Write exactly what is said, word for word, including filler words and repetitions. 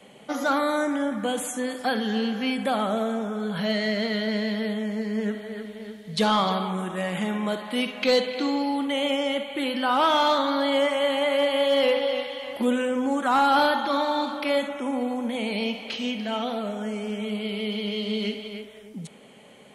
अज़ान बस अलविदा है, जाम रहमत के तूने पिलाए, कुल मुरादों के तूने खिलाए।